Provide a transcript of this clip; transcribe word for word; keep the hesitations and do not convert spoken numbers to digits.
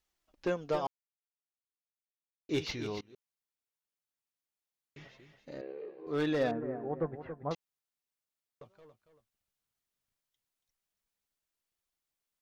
yaptığımda etiyor oluyor. Ee, öyle yani. O da bir çıkmaz.